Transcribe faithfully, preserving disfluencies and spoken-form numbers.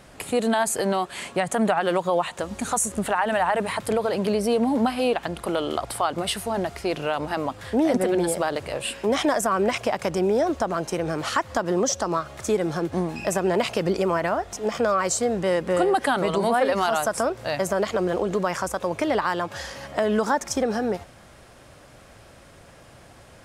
كثير ناس انه يعتمدوا على لغه واحده، ممكن خاصه في العالم العربي حتى اللغه الانجليزيه ما هي عند كل الاطفال، ما يشوفوها انها كثير مهمه. انت بالنسبه لك ايش؟ نحن اذا عم نحكي اكاديميا طبعا كثير مهم، حتى بالمجتمع كثير مهم. مم. اذا بدنا نحكي بالامارات نحن عايشين ب ب كل مكان مو في الامارات خاصه. إيه؟ اذا نحن بدنا نقول دبي خاصه وكل العالم، اللغات كثير مهمه.